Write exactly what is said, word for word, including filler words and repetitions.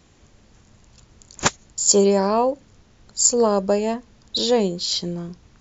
сериал слабая женщина